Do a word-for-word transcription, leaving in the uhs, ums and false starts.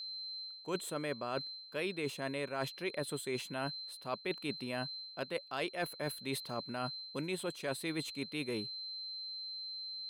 ਕੁਝ ਸਮੇਂ ਬਾਅਦ, ਕਈ ਦੇਸ਼ਾਂ ਨੇ ਰਾਸ਼ਟਰੀ ਐਸੋਸੀਏਸ਼ਨਾਂ ਸਥਾਪਿਤ ਕੀਤੀਆਂ ਅਤੇ ਆਈ ਐੱਫ ਐੱਫ ਦੀ ਸਥਾਪਨਾ ਉੱਨੀ ਸੌ ਛਿਆਸੀ ਵਿੱਚ ਕੀਤੀ ਗਈ।